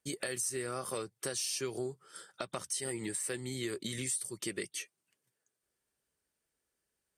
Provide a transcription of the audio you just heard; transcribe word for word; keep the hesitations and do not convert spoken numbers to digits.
Louis Elzéar Taschereau appartient à une famille illustre au Québec.